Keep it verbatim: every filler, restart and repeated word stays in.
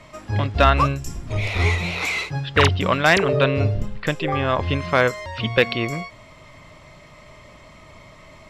Und dann stelle ich die online und dann könnt ihr mir auf jeden Fall Feedback geben.